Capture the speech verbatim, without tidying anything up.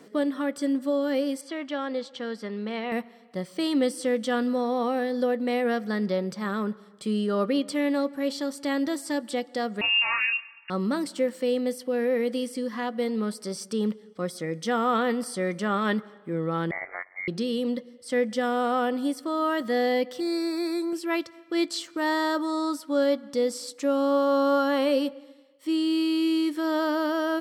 one heart and voice, Sir John is chosen mayor, the famous Sir John Moore, Lord Mayor of London town. To your eternal praise shall stand a subject of amongst your famous worthies who have been most esteemed. For Sir John, Sir John, your honor redeemed. Sir John, he's for the king's right, which rebels would destroy. Viva